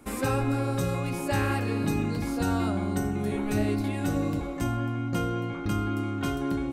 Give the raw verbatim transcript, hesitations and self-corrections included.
Summer we sat in the sun, we raised you